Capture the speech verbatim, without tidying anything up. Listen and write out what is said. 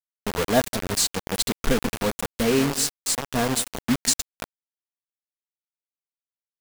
They were left in this domestic purgatory for days, sometimes for weeks.